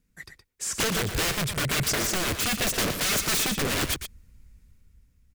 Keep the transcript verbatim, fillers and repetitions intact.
Scheduled package pickups is the cheapest and fastest shipping option.